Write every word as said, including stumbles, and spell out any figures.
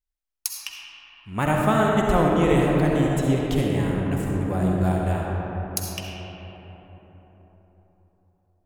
Maraba nĩ taũni ĩrĩa ĩhakanĩtie Kenya na bũrũri wa Uganda.